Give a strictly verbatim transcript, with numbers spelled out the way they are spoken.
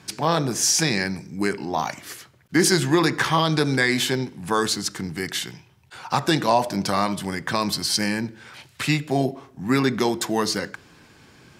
respond to sin with life. This is really condemnation versus conviction. I think oftentimes when it comes to sin, people really go towards that